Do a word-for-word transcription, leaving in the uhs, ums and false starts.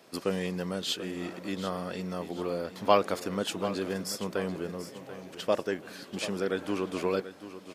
zupełnie inny mecz i inna, inna w ogóle walka w tym meczu będzie, więc no tak jak mówię, no, w czwartek musimy zagrać dużo, dużo lepiej.